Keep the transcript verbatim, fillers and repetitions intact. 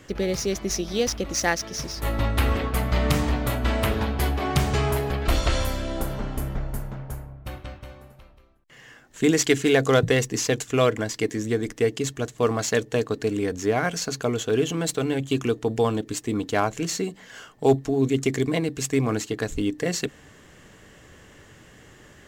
υπηρεσίες της υγείας και της άσκησης. Φίλες και φίλοι ακροατές της ΕΡΤ Φλόρινας και της διαδικτυακής πλατφόρμας ερτέκο τελεία τζι άρ, σας καλωσορίζουμε στο νέο κύκλο εκπομπών Επιστήμη και Άθληση, όπου διακεκριμένοι επιστήμονες και καθηγητές